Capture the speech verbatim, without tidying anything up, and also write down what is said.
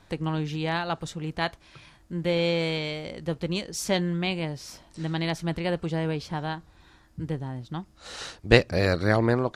tecnologia la possibilitat d'obtenir cent megues de manera simètrica de pujada i baixada de dades, no? Bé, eh, realment el